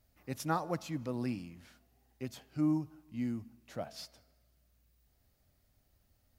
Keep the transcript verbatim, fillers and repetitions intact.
It's not what you believe, it's who you trust.